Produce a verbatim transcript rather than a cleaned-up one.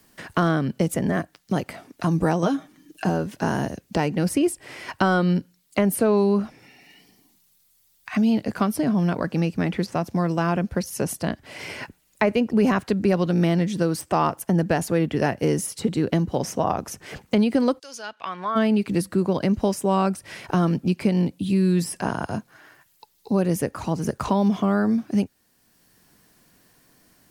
Um, it's in that like umbrella of uh, diagnoses. Um, and so, I mean, constantly at home, not working, making my intrusive thoughts more loud and persistent. I think we have to be able to manage those thoughts. And the best way to do that is to do impulse logs. And you can look those up online. You can just Google impulse logs. Um, you can use, uh, what is it called? Is it Calm Harm? I think